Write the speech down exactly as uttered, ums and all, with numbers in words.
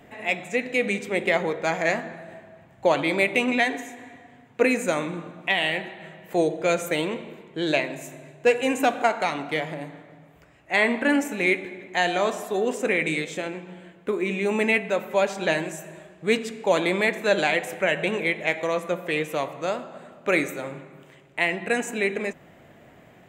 Exit के बीच में क्या होता है, collimating lens, prism and focusing lens. तो इन सब का काम क्या है, entrance slit allows source radiation to illuminate the first lens which collimates the light spreading it across the face of the prism। entrance slit में